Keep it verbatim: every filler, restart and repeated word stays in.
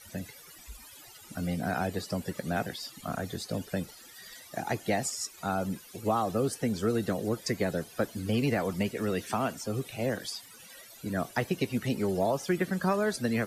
I think. I mean, I, I just don't think it matters. I just don't think, I guess, um, wow, those things really don't work together, but maybe that would make it really fun. So who cares? You know, I think if you paint your walls three different colors and then you have